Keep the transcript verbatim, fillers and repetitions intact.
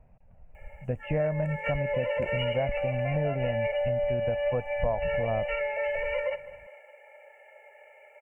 The chairman committed to investing millions into the football club.